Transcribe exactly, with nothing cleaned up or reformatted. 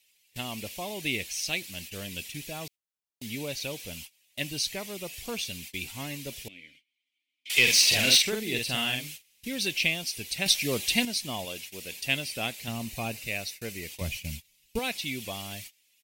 To follow the excitement during the two thousand U S Open and discover the person behind the player. It's tennis trivia time. Here's a chance to test your tennis knowledge with a tennis dot com podcast trivia question. Brought to you by